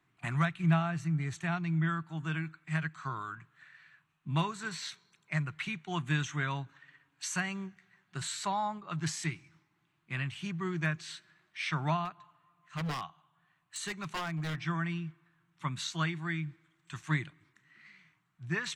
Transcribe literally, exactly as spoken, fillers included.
And recognizing the astounding miracle that had occurred, Moses and the people of Israel sang the song of the sea. And in Hebrew, that's Shirat Hama, signifying their journey from slavery to freedom. This